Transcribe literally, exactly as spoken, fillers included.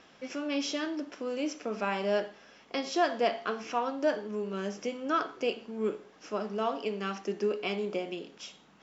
information the police provided ensured that unfounded rumours did not take root for long enough to do any damage